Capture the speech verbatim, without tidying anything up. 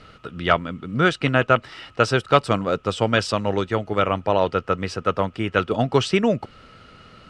Ja myöskin näitä, tässä just katson, että somessa on ollut jonkun verran palautetta, missä tätä on kiitelty. Onko sinun